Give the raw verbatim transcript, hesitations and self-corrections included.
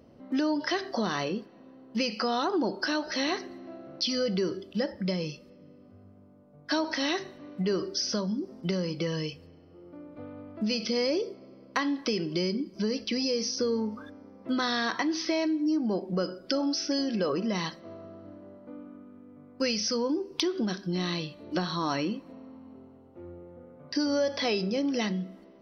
luôn khắc khoải vì có một khao khát chưa được lấp đầy, khao khát được sống đời đời. Vì thế, anh tìm đến với Chúa Giêsu mà anh xem như một bậc tôn sư lỗi lạc. Quỳ xuống trước mặt Ngài và hỏi: Thưa Thầy nhân lành,